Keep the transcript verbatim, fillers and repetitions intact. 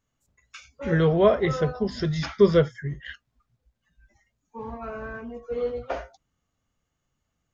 Le roi et sa cour se disposent à fuir.